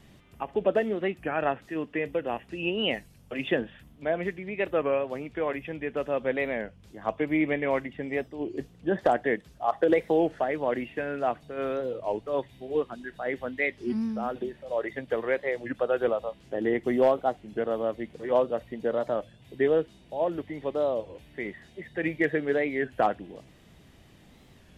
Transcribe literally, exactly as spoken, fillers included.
आपको पता नहीं होता कि क्या रास्ते होते हैं, बट रास्ते यही हैं, ऑडिशंस। मैं हमेशा टीवी करता था, वहीं पे ऑडिशन देता था पहले मैं, यहाँ पे भी मैंने ऑडिशन दिया, तो it just started after like four five audition, after out of four hundred five hundred एक साल डेढ़ साल ऑडिशन चल रहे थे। मुझे पता चला था पहले कोई और कास्टिंग कर रहा था, फिर कोई और कास्टिंग कर रहा था, दे were all looking for the face. इस तरीके से मेरा ये स्टार्ट हुआ।